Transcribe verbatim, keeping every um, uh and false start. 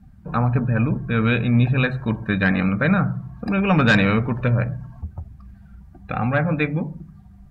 আমাকে ভ্যালু এভাবে ইনিশিয়ালাইজ করতে জানি আমরা, তাই না? আমরা এগুলো আমরা জানি এভাবে করতে হয়। তো আমরা এখন দেখব